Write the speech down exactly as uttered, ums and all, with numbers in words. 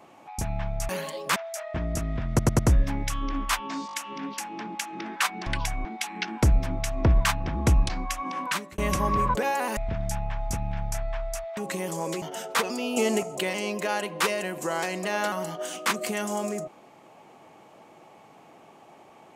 Hold me back, you can't hold me. Put me in the game, gotta get it right now. You can't hold me.